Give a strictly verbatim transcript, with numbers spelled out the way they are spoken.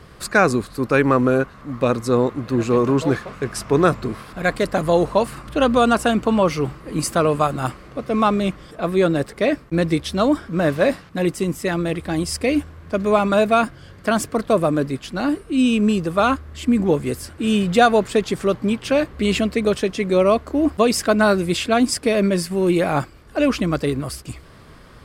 wskazów. Tutaj mamy bardzo dużo Rakieta różnych Wołchow. eksponatów. Rakieta Wołchow, która była na całym Pomorzu instalowana. Potem mamy awionetkę medyczną, mewę na licencji amerykańskiej. To była mewa transportowa medyczna i M I dwa śmigłowiec. I działo przeciwlotnicze pięćdziesiątego trzeciego roku, wojska nadwiślańskie, M S W i A, ale już nie ma tej jednostki.